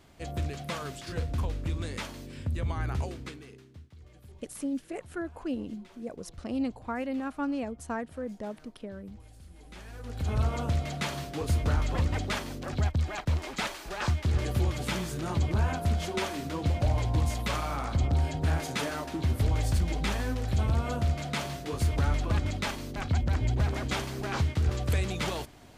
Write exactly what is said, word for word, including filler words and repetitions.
Infinite verbs drip copulent. Your mind, I open it. It seemed fit for a queen, yet was plain and quiet enough on the outside for a dove to carry. Was a rapper. And for this reason, I'm alive for joy. You know my art will survive. Pass it down through the voice to America. Was a rapper. Fanny Wealth.